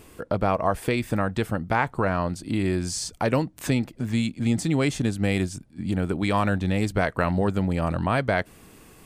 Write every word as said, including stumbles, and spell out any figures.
about our faith and our different backgrounds is, I don't think the, the insinuation is made is, you know, that we honor Danae's background more than we honor my background.